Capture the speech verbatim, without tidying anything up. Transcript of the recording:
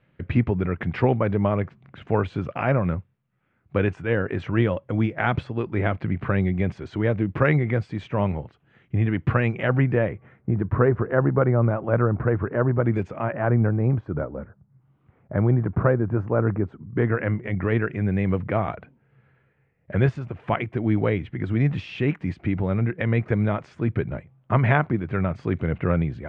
people that are controlled by demonic forces. I don't know. But it's there. It's real. And we absolutely have to be praying against this. So we have to be praying against these strongholds. You need to be praying every day. You need to pray for everybody on that letter and pray for everybody that's adding their names to that letter. And we need to pray that this letter gets bigger and, and greater in the name of God. And this is the fight that we wage, because we need to shake these people and, under, and make them not sleep at night. I'm happy that they're not sleeping if they're uneasy.